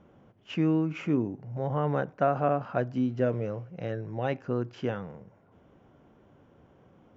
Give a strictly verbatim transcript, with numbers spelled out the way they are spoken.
Zhu Xu, Mohamed Taha Haji Jamil and Michael Chiang